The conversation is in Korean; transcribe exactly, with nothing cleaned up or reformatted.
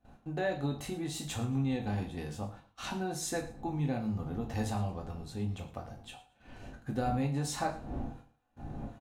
근데 그 티비씨 젊은이의 가요제에서 하늘색 꿈이라는 노래로 대상을 받으면서 인정받았죠. 그 다음에 이제 사,